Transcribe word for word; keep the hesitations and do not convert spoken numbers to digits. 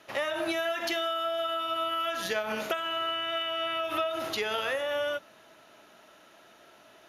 Em nhớ cho rằng ta vẫn chờ em.